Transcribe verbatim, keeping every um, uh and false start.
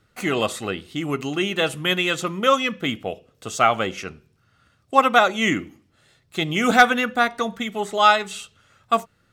Miraculously, he would lead as many as a million people to salvation. What about you? Can you have an impact on people's lives? Of